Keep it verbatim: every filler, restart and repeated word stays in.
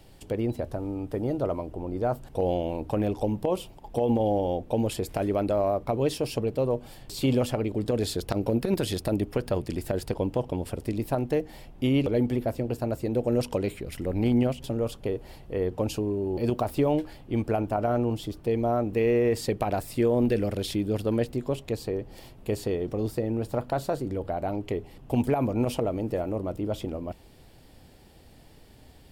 experiencia están teniendo la mancomunidad con, con el compost, cómo, cómo se está llevando a cabo eso, sobre todo si los agricultores están contentos y están dispuestos a utilizar este compost como fertilizante, y la implicación que están haciendo con los colegios. Los niños son los que eh, con su educación implantarán un sistema de separación de los residuos domésticos que se, que se producen en nuestras casas, y lo que harán que cumplamos no solamente la normativa, sino más.